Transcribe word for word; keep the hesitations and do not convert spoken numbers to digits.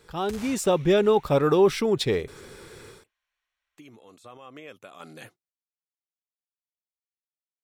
ખાનગી સભ્યનો ખરડો શું છે? Tim on samaa mieltä, Anne.